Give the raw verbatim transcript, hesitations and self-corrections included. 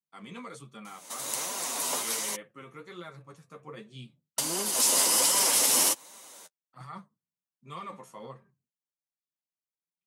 A mí no me resulta nada fácil. Eh, pero creo que la respuesta está por allí. Ajá. No, no, por favor.